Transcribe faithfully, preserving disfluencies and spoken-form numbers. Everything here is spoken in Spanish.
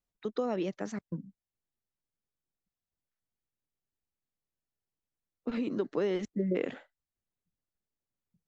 Tú todavía estás aquí. Ay, no puede ser.